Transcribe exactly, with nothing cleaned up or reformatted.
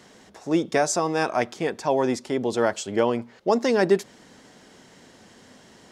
Complete guess on that. I can't tell where these cables are actually going. One thing I did